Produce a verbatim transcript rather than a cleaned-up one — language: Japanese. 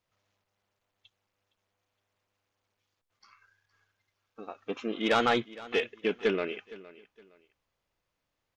なんか別にいらないって言ってるのに、